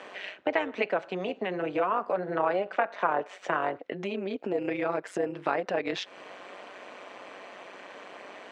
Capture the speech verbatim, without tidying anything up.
Mit einem Blick auf die Mieten in New York und neue Quartalszahlen. Die Mieten in New York sind weiter gestiegen.